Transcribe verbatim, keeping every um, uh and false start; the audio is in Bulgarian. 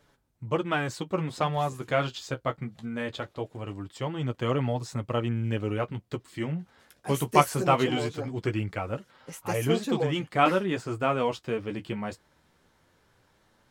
Birdman е супер, но само аз да кажа, че все пак не е чак толкова революционно и на теория може да се направи невероятно тъп филм, който пак създава илюзията от един кадър. А илюзията от един кадър я създаде още великия майстор